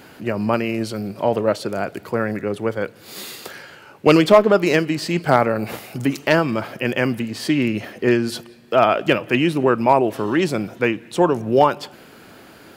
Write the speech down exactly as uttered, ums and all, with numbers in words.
you know, monies and all the rest of that, the clearing that goes with it. When we talk about the M V C pattern, the M in M V C is, uh, you know, they use the word model for a reason. They sort of want